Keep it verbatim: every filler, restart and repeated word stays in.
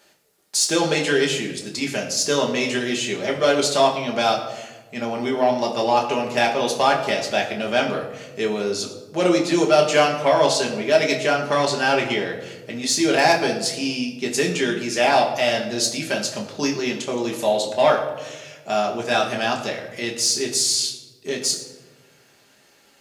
Still major issues. The defense, still a major issue. Everybody was talking about, you know, when we were on the Locked On Capitals podcast back in November, it was, what do we do about John Carlson? We got to get John Carlson out of here. And you see what happens. He gets injured, he's out, and this defense completely and totally falls apart uh, without him out there. It's, it's, it's,